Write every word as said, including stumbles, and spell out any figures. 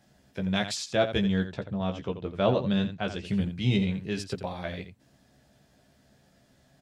the next step in your technological development as a human being is to buy